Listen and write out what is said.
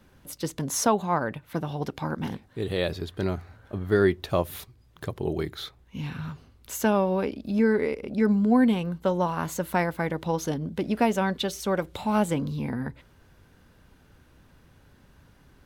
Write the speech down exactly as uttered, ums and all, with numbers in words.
It's just been so hard for the whole department. It has. It's been a, a very tough couple of weeks. Yeah. So you're you're mourning the loss of firefighter Polson, but you guys aren't just sort of pausing here.